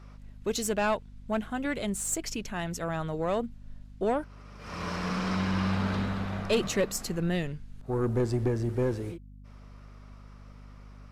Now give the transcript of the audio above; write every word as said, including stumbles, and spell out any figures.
which is about one hundred sixty times around the world, or eight trips to the moon. We're busy, busy, busy.